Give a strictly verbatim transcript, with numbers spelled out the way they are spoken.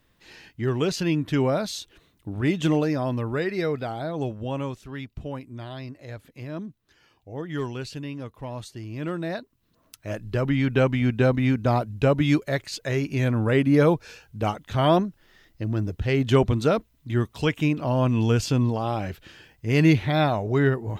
You're listening to us regionally on the radio dial of one oh three point nine F M, or you're listening across the internet at w w w dot w x a n radio dot com. And when the page opens up, you're clicking on Listen Live. Anyhow, we're